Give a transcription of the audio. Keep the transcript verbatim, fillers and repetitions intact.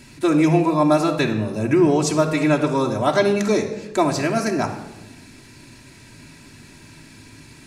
と日本語が混ざっているので、ルー大柴的なところで分かりにくいかもしれませんが、